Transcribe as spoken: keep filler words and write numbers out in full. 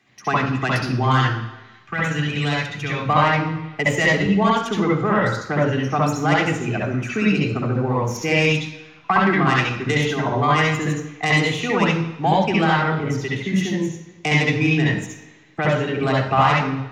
twenty twenty-one, President-elect Joe Biden has said that he wants to reverse President Trump's legacy of retreating from the world stage, undermining traditional alliances, and eschewing multilateral institutions and agreements. President-elect Biden